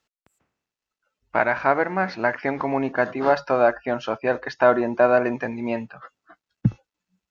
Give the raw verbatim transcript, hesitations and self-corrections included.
Para Habermas, la acción comunicativa es toda acción social que está orientada al entendimiento.